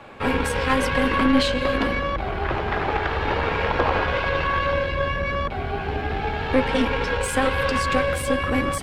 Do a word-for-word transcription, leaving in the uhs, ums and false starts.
X has been initiated. Repeat, self-destruct sequence